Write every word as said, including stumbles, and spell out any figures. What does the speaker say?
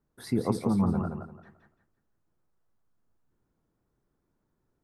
سي اصلا ولا لا؟